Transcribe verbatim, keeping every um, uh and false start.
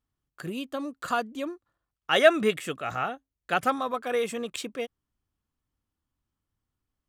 क्रीतं खाद्यम् अयं भिक्षुकः कथम् अवकरेषु निक्षिपे?